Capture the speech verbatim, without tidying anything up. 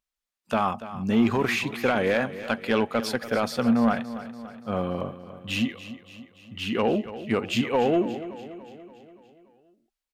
Ta nejhorší, která je, tak je lokace, která se jmenuje uh, G O, jo, G O